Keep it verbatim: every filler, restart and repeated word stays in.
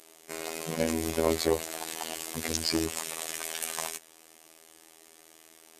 And also you can see